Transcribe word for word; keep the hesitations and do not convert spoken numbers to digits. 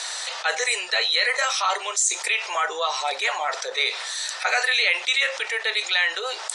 ಅದರಿಂದ ಎರಡು hormone secret ಮಾಡುವ ಹಾಗೆ ಮಾಡ್ತದೆ. ಹಾಗಾದ್ರೆ ಇಲ್ಲಿ ಆಂಟೀರಿಯರ್ ಪಿಟ್ಯೂಟರಿ ಗ್ಲ್ಯಾಂಡ್